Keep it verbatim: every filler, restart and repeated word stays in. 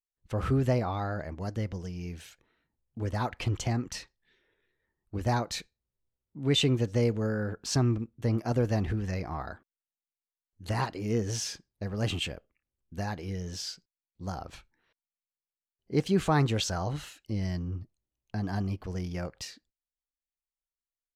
for who they are and what they believe without contempt, without wishing that they were something other than who they are. That is a relationship. That is love. If you find yourself in an unequally yoked